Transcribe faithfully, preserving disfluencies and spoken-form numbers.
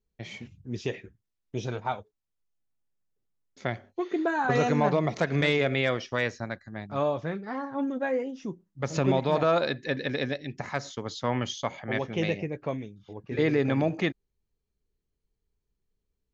ماشي. مش احنا مش هنلحقه. فاهم. ممكن بقى قصدك عيالنا. الموضوع محتاج مية مية وشوية سنة كمان. اه فاهم، اه هم بقى يعيشوا. بس ممكن الموضوع احنا. ده ال ال ال ال انت حاسه، بس هو مش صح هو كده مية في المية. كده كومينج، هو كده ليه؟ كده لأن كومينج. ممكن